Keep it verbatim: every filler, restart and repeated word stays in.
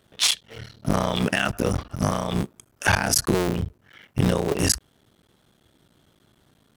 um, after um, high school, you know, it's